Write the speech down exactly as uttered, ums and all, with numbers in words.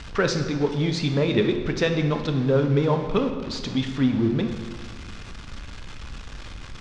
Presently what use he made of it, pretending not to know me on purpose to be free with me.